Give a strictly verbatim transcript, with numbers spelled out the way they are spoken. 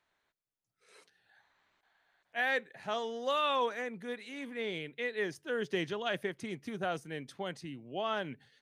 And hello and good evening. It is Thursday, July fifteenth, two thousand twenty-one.